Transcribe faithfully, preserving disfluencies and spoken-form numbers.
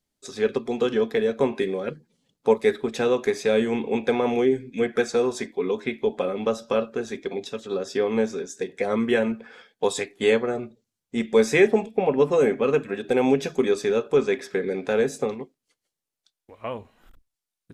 hasta cierto punto yo quería continuar porque he escuchado que sí hay un, un tema muy, muy pesado psicológico para ambas partes y que muchas relaciones este, cambian o se quiebran. Y pues sí, es un poco morboso de mi parte, pero yo tenía mucha curiosidad pues de experimentar esto, ¿no? Wow.